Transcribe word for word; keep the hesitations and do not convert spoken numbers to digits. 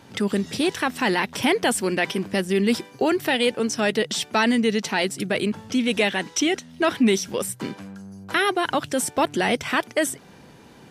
Autorin Petra Faller kennt das Wunderkind persönlich und verrät uns heute spannende Details über ihn, die wir garantiert noch nicht wussten. Aber auch das Spotlight hat es